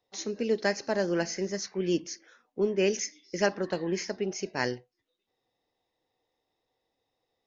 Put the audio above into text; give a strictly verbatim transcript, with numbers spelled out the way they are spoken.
Són pilotats per adolescents escollits, un d'ells és el protagonista principal.